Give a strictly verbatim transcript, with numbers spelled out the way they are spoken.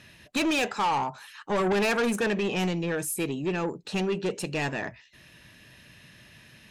give me a call, or whenever he's going to be in and near a city, you know, can we get together?